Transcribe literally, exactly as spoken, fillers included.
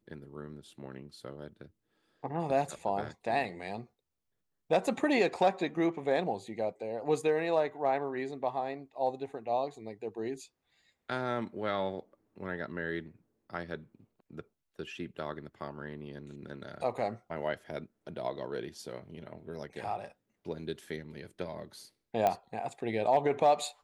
in the room this morning, so I had to. Oh, that's fun. Dang, man. That's a pretty eclectic group of animals you got there. Was there any like rhyme or reason behind all the different dogs and like their breeds? Um, well, when I got married, I had the the sheepdog and the Pomeranian, and then uh, okay, my wife had a dog already, so you know we're like got a it. blended family of dogs. Yeah, yeah, that's pretty good. All good pups.